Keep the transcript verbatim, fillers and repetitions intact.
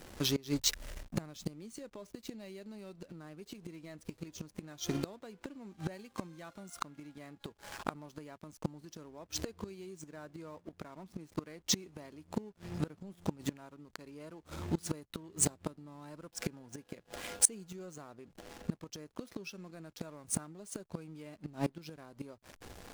Žižić. Današnja emisija posvećena je jednoj od najvećih dirigentskih ličnosti našeg doba i prvom velikom japanskom dirigentu, a možda japanskom muzičaru uopšte, koji je izgradio u pravom smislu reči veliku, vrhunsku međunarodnu karijeru u svetu zapadnoevropske muzike. Seiji Ozavi. Na početku slušamo ga na čelu ansambla sa kojim je najduže radio.